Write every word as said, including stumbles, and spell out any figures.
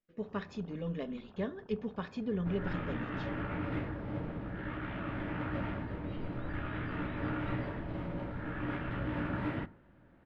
pour partie de l'angle américain et pour partie de l'angle britannique.